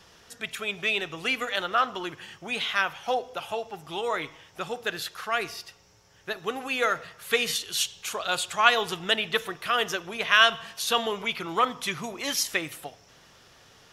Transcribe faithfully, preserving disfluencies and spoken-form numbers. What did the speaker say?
between being a believer and a non-believer. We have hope, the hope of glory, the hope that is Christ. That when we are faced tri- trials of many different kinds, that we have someone we can run to who is faithful.